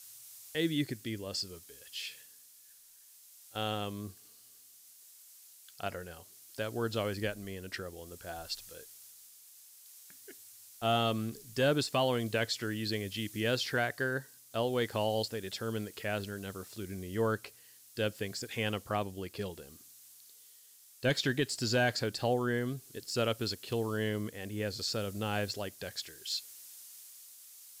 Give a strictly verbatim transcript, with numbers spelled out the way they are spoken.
maybe you could be less of a bitch. Um, I don't know. That word's always gotten me into trouble in the past, but um, Deb is following Dexter using a G P S tracker. Elway calls. They determine that Kasner never flew to New York. Deb thinks that Hannah probably killed him. Dexter gets to Zach's hotel room. It's set up as a kill room, and he has a set of knives like Dexter's.